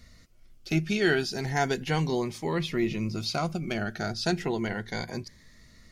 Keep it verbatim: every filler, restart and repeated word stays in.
Tapirs inhabit jungle and forest regions of South America, Central America, and